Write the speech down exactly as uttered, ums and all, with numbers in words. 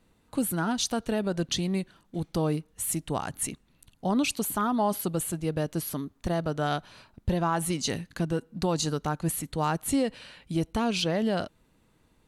Ko zna šta treba da čini u toj situaciji. Ono što sama osoba sa dijabetesom treba da prevaziđe kada dođe do takve situacije je ta želja